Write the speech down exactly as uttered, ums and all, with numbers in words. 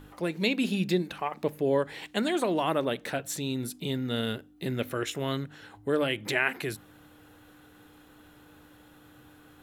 Like maybe he didn't talk before, and there's a lot of like cutscenes in the in the first one where like Jack is